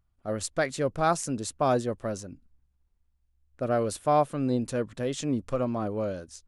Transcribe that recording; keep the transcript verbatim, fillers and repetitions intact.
I respect your past and despise your present. That I was far from the interpretation you put on my words.